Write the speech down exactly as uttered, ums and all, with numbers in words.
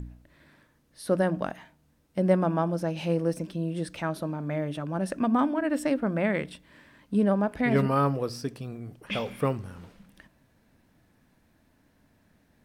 So then what? And then my mom was like, hey, listen, can you just counsel my marriage? I want to say, my mom wanted to save her marriage. You know, my parents. Your mom was seeking help from them.